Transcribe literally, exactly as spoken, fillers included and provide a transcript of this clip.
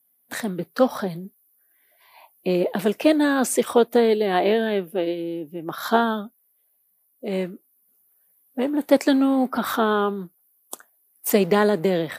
אתכם בתוכן, אבל כן השיחות האלה הערב ומחר, והם לתת לנו ככה צידה לדרך.